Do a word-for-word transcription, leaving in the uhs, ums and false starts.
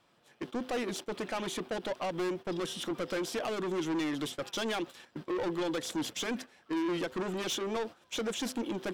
I tutaj spotykamy się po to, aby podnosić kompetencje, ale również wymieniać doświadczenia, oglądać swój sprzęt, jak również no, przede wszystkim